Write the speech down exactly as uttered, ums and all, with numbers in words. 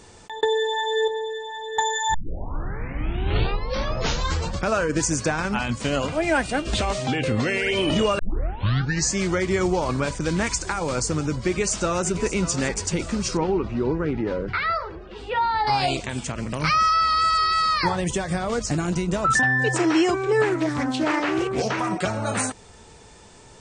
Hello, this is Dan. And Phil. What are you like, Sam? Chocolate ring. You are U B C Radio one, where for the next hour, some of the biggest stars of the internet take control of your radio. Ow, Charlie! I am Charlie McDonald. Ah! My name's Jack Howard. And I'm Dean Dobbs. It's a Leo Blue, Charlie.